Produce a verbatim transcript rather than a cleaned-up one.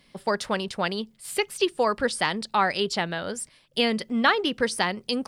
For twenty twenty, sixty-four percent are H M Os and ninety percent include